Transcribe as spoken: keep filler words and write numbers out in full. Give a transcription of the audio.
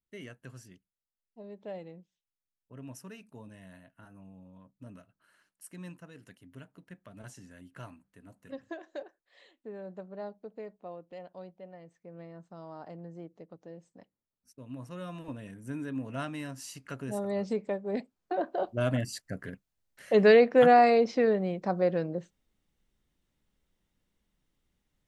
で、やってほしい。食べたいです。俺もうそれ以降ね、あのーなんだ、つけ麺食べるときブラックペッパーなしじゃいかんってなってるもん。でもブラックペーパーを置いて、置いてないつけ麺屋さんは エヌジー ってことですね。そう、もうそれはもうね、全然もうラーメン屋失格ですラーメンから。失格で。ラーメン屋失格。え、どれくあ、らい週に食べるんですか？